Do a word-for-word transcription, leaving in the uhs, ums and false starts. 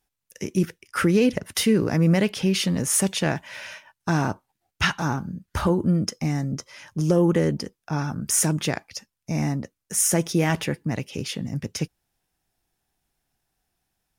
creative too. I mean, medication is such a uh, p- um, potent and loaded um, subject, and psychiatric medication in particular.